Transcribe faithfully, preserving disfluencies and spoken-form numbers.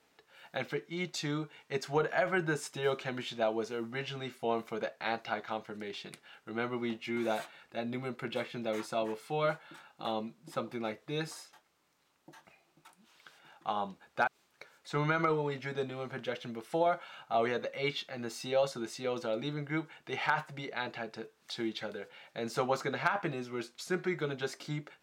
And for E two, it's whatever the stereochemistry that was originally formed for the anti-conformation. Remember we drew that, that Newman projection that we saw before, um, something like this. Um, that. So remember when we drew the Newman projection before, uh, we had the H and the C O, so the C O is our leaving group. They have to be anti to, to each other. And so what's going to happen is we're simply going to just keep